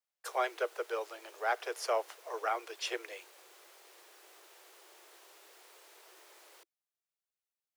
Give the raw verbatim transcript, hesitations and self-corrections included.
climbed up the building and wrapped itself around the chimney.